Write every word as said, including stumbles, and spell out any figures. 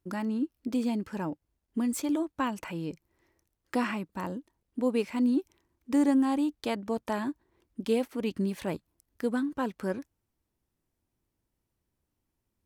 मुगानि डिजाइनफोराव मोनसेल' पाल थायो, गाहाय पाल, बबेखानि दोरोङारि केटबटा गेफ रिगनिफ्राय गोबां पालफोर।